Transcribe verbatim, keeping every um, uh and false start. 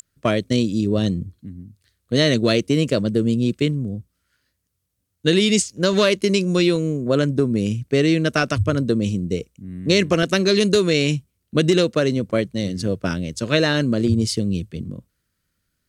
part na iiwan. Mm-hmm. Kunyari, nag-whitening ka, madumi ngipin mo. Nalinis, na-whitening mo yung walang dumi, pero yung natatakpan ng dumi, hindi. Mm-hmm. Ngayon, pag natanggal yung dumi, madilaw pa rin yung part na yun. So, pangit. So, kailangan malinis yung ngipin mo.